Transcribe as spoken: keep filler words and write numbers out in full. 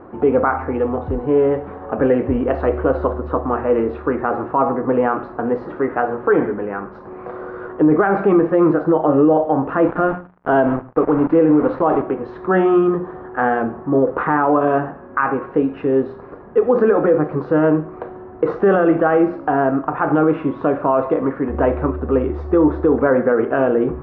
bigger battery than what's in here. I believe the S eight Plus off the top of my head is three thousand five hundred milliamps and this is three thousand three hundred milliamps. In the grand scheme of things, that's not a lot on paper, um, but when you're dealing with a slightly bigger screen, um, more power, added features, it was a little bit of a concern. It's still early days. um, I've had no issues so far as getting me through the day comfortably. It's still still very very early.